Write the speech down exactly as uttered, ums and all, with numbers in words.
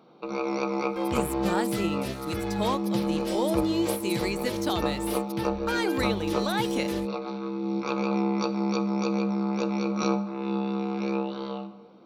is buzzing with talk of the all-new series of Thomas. I really like it.